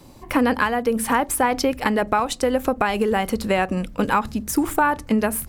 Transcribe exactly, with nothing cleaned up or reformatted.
kann dann allerdings halbseitig an der Baustelle vorbeigeleitet werden und auch die Zufahrt in das